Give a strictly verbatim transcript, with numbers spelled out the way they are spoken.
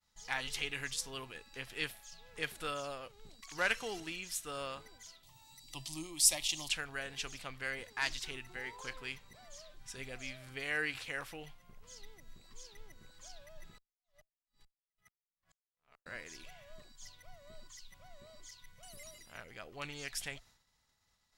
agitated her just a little bit. If if if the reticle leaves the the blue section, will turn red and she'll become very agitated very quickly. So you gotta be very careful. Alrighty. Alright, we got one E X tank.